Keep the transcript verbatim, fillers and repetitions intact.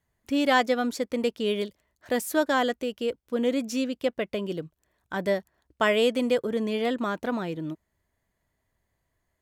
മറാഠി രാജവംശത്തിൻ്റെ കീഴിൽ ഹ്രസ്വകാലത്തേക്ക് പുനരുജ്ജീവിക്കപ്പെട്ടെങ്കിലും അത് പഴയതിൻ്റെ ഒരു നിഴൽ മാത്രമായിരുന്നു.